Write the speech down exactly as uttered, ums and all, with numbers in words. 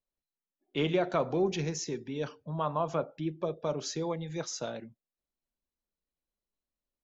Ele acabou de receber uma nova pipa para o seu aniversário.